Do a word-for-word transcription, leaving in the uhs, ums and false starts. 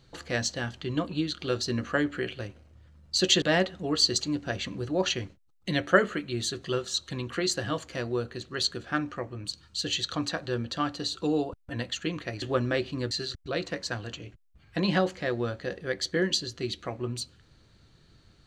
Healthcare staff do not use gloves inappropriately, such as bed or assisting a patient with washing. Inappropriate use of gloves can increase the healthcare worker's risk of hand problems, such as contact dermatitis or, in extreme cases, when making a latex allergy. Any healthcare worker who experiences these problems